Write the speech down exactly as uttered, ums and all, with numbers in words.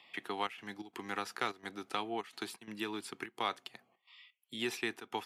вашими глупыми рассказами до того, что с ним делаются припадки. Если это повторяется,